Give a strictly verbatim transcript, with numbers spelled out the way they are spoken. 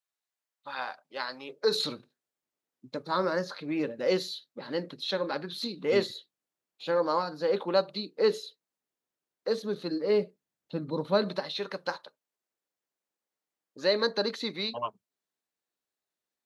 فيعني اصرف، أنت بتتعامل مع ناس كبيرة، ده اسم، يعني أنت تشتغل مع بيبسي ده إمم. اسم، تشتغل مع واحدة زي إيكولاب دي اسم، اسم في الإيه، في الprofile بتاع الشركة بتاعتك. زي ما أنت ليك سي في. آه.